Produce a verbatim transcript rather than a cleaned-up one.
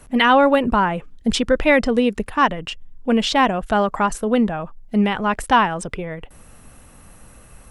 An hour went by, and she prepared to leave the cottage when a shadow fell across the window, and Matlock Styles appeared.